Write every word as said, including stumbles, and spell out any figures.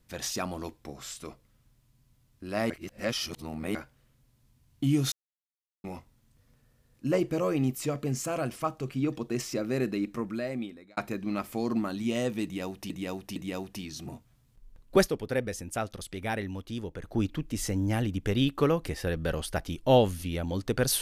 versiamo l'opposto. Lei esce non me. Io sono. Lei però iniziò a pensare al fatto che io potessi avere dei problemi legati ad una forma lieve di, auti, di, auti, di autismo. Questo potrebbe senz'altro spiegare il motivo per cui tutti i segnali di pericolo, che sarebbero stati ovvi a molte persone,